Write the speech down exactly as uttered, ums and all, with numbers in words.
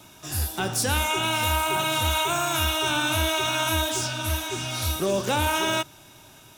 Atrás, rogar.